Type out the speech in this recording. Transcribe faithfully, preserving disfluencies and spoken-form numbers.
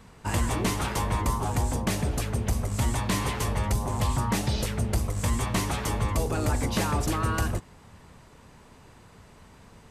Open like a child's mind.